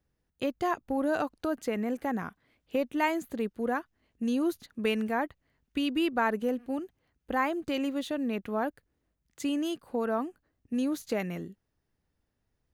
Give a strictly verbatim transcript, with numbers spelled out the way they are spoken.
ᱮᱴᱟᱜ ᱯᱩᱨᱟᱼᱚᱠᱛᱚ ᱪᱮᱱᱮᱞ ᱠᱟᱱᱟ ᱦᱮᱰᱞᱟᱤᱱᱥ Tripura, news Vanguard, ᱯᱤᱵᱤ ᱵᱟᱨᱜᱮᱞ ᱯᱩᱱ, ᱯᱨᱟᱭᱤᱢ ᱴᱮᱞᱤᱵᱤᱡᱚᱱ ᱱᱮᱴᱣᱟᱨᱠ, ᱪᱤᱱᱤ ᱠᱷᱳᱨᱚᱸᱜ, ᱱᱤᱭᱩᱡᱽ ᱪᱮᱱᱮᱞ ᱾